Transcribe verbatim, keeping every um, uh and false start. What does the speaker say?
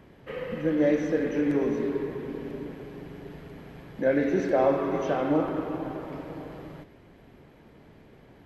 Bisogna essere gioiosi. Nella legge Scout diciamo